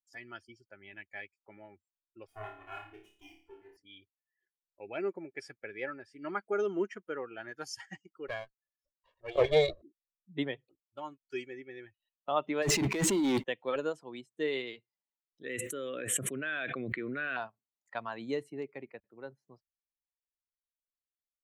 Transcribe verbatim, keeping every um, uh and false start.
está bien macizo también acá, de que como los sí, o bueno, como que se perdieron así, no me acuerdo mucho, pero la neta se cura. Oye, Oye, dime. No, tú dime, dime, dime. No, te iba a decir que si te acuerdas o viste esto, esto fue una, como que una camadilla así de caricaturas, no sé